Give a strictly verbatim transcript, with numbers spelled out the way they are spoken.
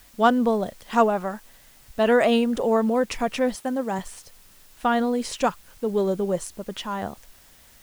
One bullet, however, better aimed or more treacherous than the rest, finally struck the will-o'-the-wisp of a child,